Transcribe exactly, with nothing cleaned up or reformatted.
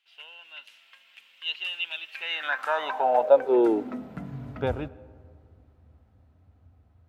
Personas y así animalitos que hay en la calle, como tanto perrito.